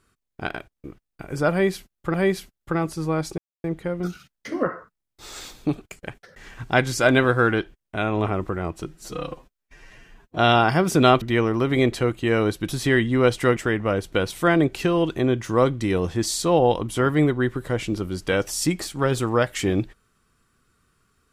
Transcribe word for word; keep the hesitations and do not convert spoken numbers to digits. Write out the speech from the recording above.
Uh, is that how you, how you pronounce his last name, Kevin? Sure. Okay. I just, I never heard it. I don't know how to pronounce it, so. Uh, I have a synoptic dealer living in Tokyo is business here, U S drug trade by his best friend and killed in a drug deal. His soul, observing the repercussions of his death, seeks resurrection